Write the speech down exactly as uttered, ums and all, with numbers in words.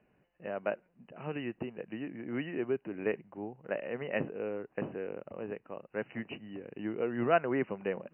Yeah, but how do you think that, do you, were you able to let go? Like, I mean, as a, as a, what is that called? Refugee, uh, you, uh, you run away from them, what?